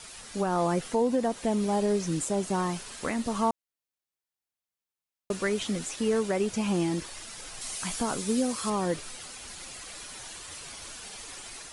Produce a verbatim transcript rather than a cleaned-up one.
Well, I folded up them letters and says I, Grandpa celebration is here ready to hand. I thought real hard.